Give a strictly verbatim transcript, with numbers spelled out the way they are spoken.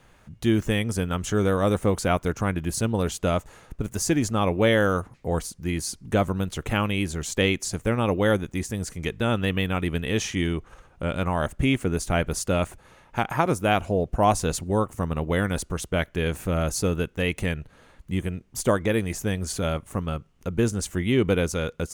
do things, and I'm sure there are other folks out there trying to do similar stuff. But if the city's not aware, or these governments or counties or states, if they're not aware that these things can get done, they may not even issue uh, an R F P for this type of stuff. How, how does that whole process work from an awareness perspective, uh, so that they can you can start getting these things uh, from a, a business for you, but as a, a